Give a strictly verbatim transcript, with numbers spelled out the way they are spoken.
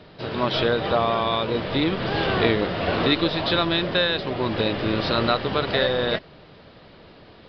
Una scelta del team e ti dico sinceramente sono contento di essere andato perché